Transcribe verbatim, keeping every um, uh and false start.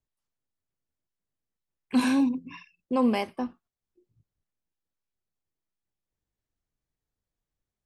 No Meta.